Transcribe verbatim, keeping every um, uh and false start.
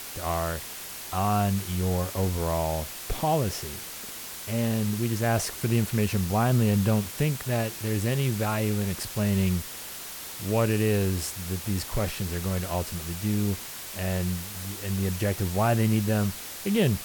are on your overall policy. And we just ask for the information blindly and don't think that there's any value in explaining what it is that these questions are going to ultimately do and and the objective why they need them. Again,